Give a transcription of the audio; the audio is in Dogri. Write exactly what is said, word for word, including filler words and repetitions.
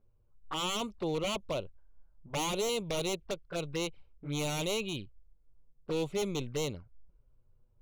आम तौरा पर बारें ब'रें तक्कर दे ञ्याणें गी तोह्फे मिलदे न।